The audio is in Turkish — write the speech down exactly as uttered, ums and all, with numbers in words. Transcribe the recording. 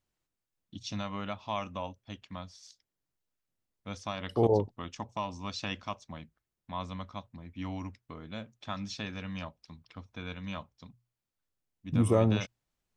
İçine böyle hardal, pekmez vesaire O katıp böyle çok fazla şey katmayıp, malzeme katmayıp, yoğurup böyle kendi şeylerimi yaptım. Köftelerimi yaptım. Bir de böyle güzelmiş.